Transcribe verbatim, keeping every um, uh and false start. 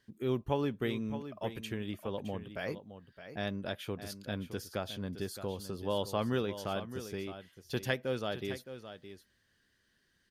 it would probably bring, would probably bring opportunity for a lot more debate, lot more debate and actual dis- and, and discussion and discourse, and discourse as well. So I'm really excited, so I'm really to see excited to, to take those ideas, to take those ideas